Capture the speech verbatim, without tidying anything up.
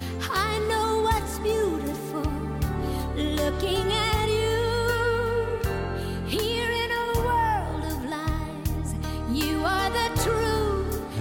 I know what's beautiful, looking at you. Here in a world of lies, you are the truth.